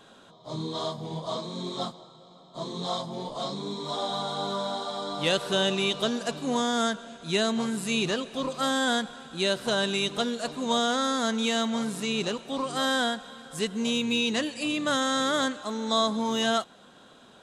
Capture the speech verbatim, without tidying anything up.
الله الله الله الله يا خالق الأكوان يا منزيل القرآن يا خالق الأكوان يا منزيل القرآن زدني من الإيمان الله يا